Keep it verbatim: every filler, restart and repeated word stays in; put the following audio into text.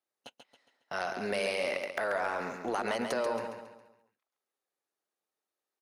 Uh, me, or, um, lamento